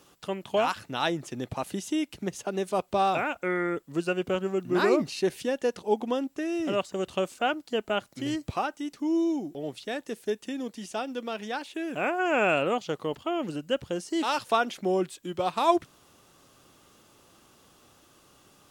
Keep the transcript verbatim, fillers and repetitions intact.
trente-trois. Ach nein, ce n'est pas physique, mais ça ne va pas. Ah, euh, vous avez perdu votre boulot? Non, je viens d'être augmenté. Alors c'est votre femme qui est partie? Mais pas du tout. On vient de fêter nos dix ans de mariage. Ah, alors je comprends, vous êtes dépressif. Ach, Van Schmolz, überhaupt